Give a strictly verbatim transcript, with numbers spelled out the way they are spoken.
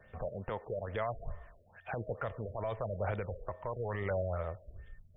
انت اوكي رجعت؟ هل فكرت انه خلاص انا بهدى بستقر ولا